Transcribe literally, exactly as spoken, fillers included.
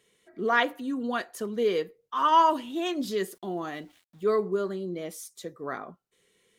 life you want to live all hinges on your willingness to grow.